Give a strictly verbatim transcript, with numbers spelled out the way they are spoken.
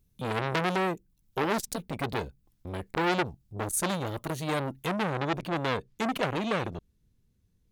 ലണ്ടനിലെ oyster ticket മെട്രോയിലും ബസിലും യാത്ര ചെയ്യാൻ എന്നെ അനുവദിക്കുമെന്ന് എനിക്കറിയില്ലായിരുന്നു.